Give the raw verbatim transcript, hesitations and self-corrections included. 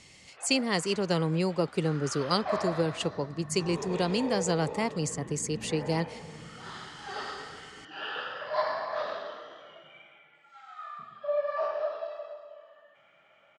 Színház, irodalom, jóga, különböző alkotó-workshopok, biciklitúra, mindazzal a természeti szépséggel,